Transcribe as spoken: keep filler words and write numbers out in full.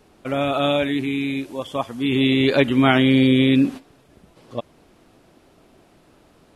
وعلى آله وصحبه أجمعين.